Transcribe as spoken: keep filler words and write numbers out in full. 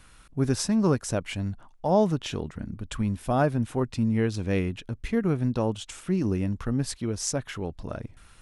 With a single exception, all the children between five and fourteen years of age appear to have indulged freely in promiscuous sexual play.